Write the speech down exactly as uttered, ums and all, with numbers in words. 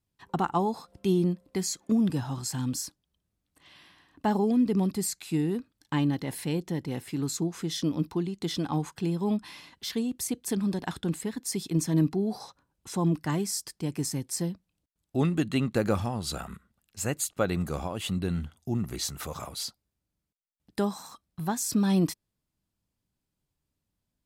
aber auch den des Ungehorsams. Baron de Montesquieu, einer der Väter der philosophischen und politischen Aufklärung, schrieb siebzehnhundertachtundvierzig in seinem Buch »Vom Geist der Gesetze«: Unbedingter Gehorsam setzt bei dem Gehorchenden Unwissen voraus. Doch was meint